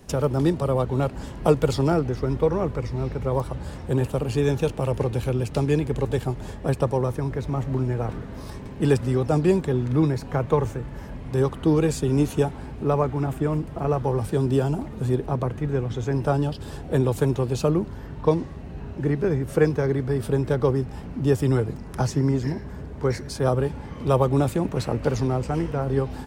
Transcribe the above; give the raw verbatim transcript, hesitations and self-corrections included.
Ahora también para vacunar al personal de su entorno, al personal que trabaja en estas residencias, para protegerles también y que protejan a esta población que es más vulnerable. Y les digo también que el lunes catorce de octubre se inicia la vacunación a la población diana, es decir, a partir de los sesenta años en los centros de salud con gripe, es decir, frente a gripe y frente a COVID diecinueve. Asimismo, pues se abre la vacunación pues al personal sanitario,